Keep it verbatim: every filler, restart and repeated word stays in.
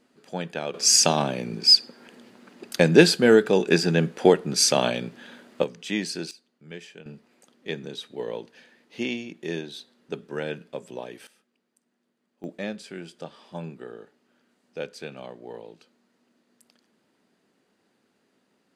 point out signs. And this miracle is an important sign of Jesus' mission in this world. He is the bread of life, who answers the hunger that's in our world.